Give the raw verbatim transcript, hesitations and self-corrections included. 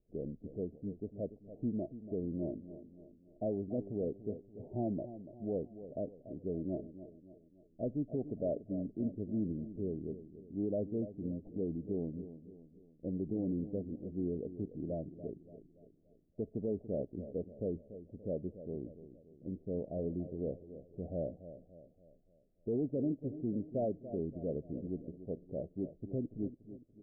again because he just had too much going on. I was not aware just how much was actually going on. As we talk about the intervening period, realization slowly dawns, and the dawning doesn't reveal a pretty landscape. Doctor Beauchamp is best placed to tell this story, and so I will leave the rest to her. There is an interesting side story developing with this podcast, which potentially